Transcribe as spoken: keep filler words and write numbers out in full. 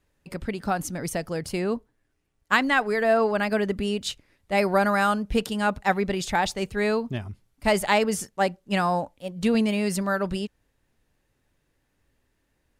a pretty consummate recycler too. I'm that weirdo when I go to the beach that I run around picking up everybody's trash they threw. Yeah. Because I was like, you know, doing the news in Myrtle Beach.